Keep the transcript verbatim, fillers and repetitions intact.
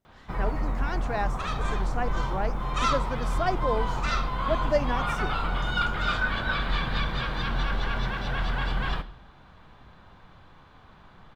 Now we can contrast this with the disciples, right? Because the disciples, what do they not see?